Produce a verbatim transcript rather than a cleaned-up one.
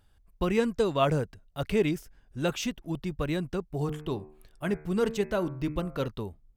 पर्यंत वाढत अखेरीस लक्ष्यित ऊतीपर्यंत पोहोचतो आणि पुनर्चेताउद्दीपन करतो.